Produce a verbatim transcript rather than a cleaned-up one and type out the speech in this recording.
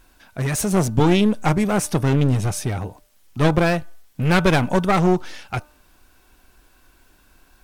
A ja sa zas bojím, aby vás to veľmi nezasiahlo. Dobre, naberám odvahu a